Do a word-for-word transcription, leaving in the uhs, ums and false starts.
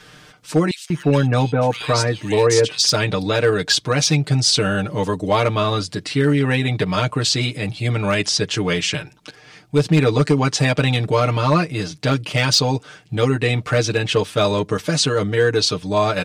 forty-four Nobel Prize laureates signed a letter expressing concern over Guatemala's deteriorating democracy and human rights situation. With me to look at what's happening in Guatemala is Doug Castle, Notre Dame Presidential Fellow, Professor Emeritus of Law at